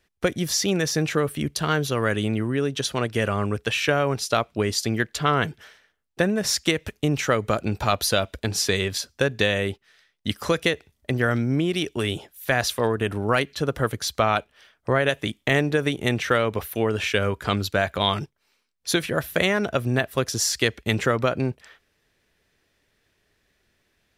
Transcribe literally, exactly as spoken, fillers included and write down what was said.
But you've seen this intro a few times already, and you really just want to get on with the show and stop wasting your time. Then the skip intro button pops up and saves the day. You click it, and you're immediately fast-forwarded right to the perfect spot, right at the end of the intro before the show comes back on. So if you're a fan of Netflix's skip intro button,